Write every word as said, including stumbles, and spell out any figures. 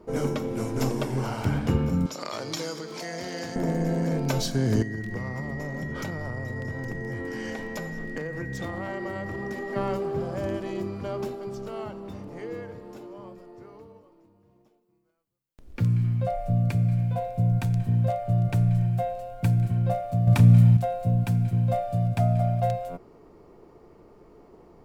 No, no, no, I, I never can say goodbye. Every time I think I've had enough and start heading for the door.